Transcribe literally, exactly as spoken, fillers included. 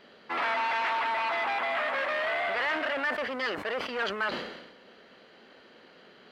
Gran remate final, precios más...